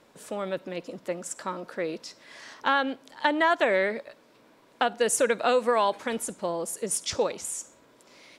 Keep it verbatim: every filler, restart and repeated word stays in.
form of making things concrete. Um, another of the sort of overall principles is choice.